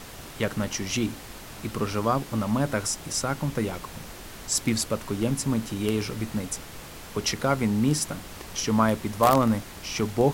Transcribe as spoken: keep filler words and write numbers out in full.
як на чужі, і проживав у наметах з Ісаком та Яковом, співспадкоємцями тієї ж обітниці. Бо чекав він міста, що має підвалини, що Бог